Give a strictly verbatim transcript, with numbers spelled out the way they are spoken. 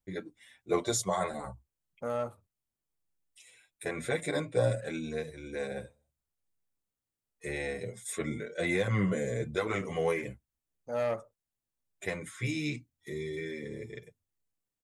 بجد، لو تسمع عنها. اه. كان فاكر انت ال ال آه، في الايام الدوله الامويه، اه. كان في آه،